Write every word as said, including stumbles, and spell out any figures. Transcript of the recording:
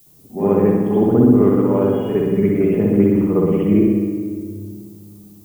was an open protocol specification which publicly